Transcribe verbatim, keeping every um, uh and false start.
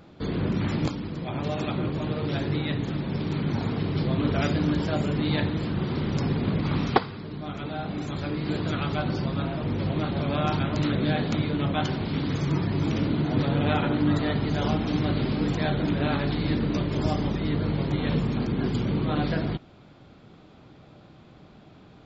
وحضر القبر الأهلية ومتعة المسافرية ثم على أم حبيبة عقد ومهرها عن النجاشي نقد ومهرها عن النجاشي نقد ثم تكون شاة لها هدية مكتوبة صفية صفية ثم أتت